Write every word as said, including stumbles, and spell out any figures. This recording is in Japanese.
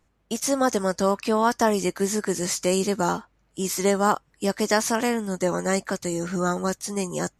いつまでも東京あたりでぐずぐずしていれば、いずれは焼け出されるのではないかという不安は常にあっ